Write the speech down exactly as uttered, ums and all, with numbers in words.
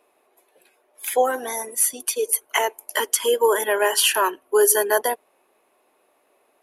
Four men seated at a table in a restaurant with another